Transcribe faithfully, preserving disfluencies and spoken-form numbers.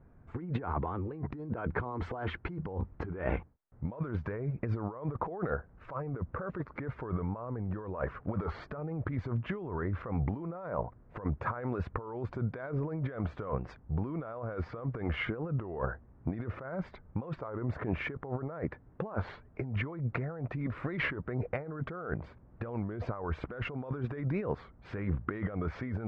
Free job on linkedin.com slash people today. Mother's Day is around the corner. Find the perfect gift for the mom in your life with a stunning piece of jewelry from Blue Nile. From timeless pearls to dazzling gemstones, Blue Nile has something she'll adore. Need it fast? Most items can ship overnight. Plus, enjoy guaranteed free shipping and returns. Don't miss our special Mother's Day deals. Save big on the season's